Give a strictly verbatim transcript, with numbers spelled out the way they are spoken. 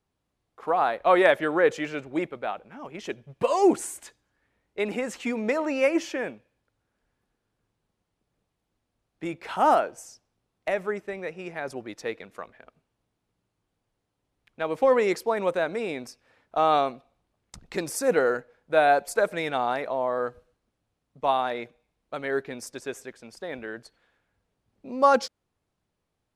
Cry. Oh yeah, if you're rich, you should just weep about it. No, he should boast in his humiliation. Because everything that he has will be taken from him. Now, before we explain what that means, um, consider that Stephanie and I are, by American statistics and standards, much